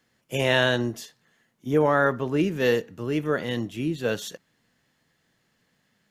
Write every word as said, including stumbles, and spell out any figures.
and you are a believer, believer in Jesus,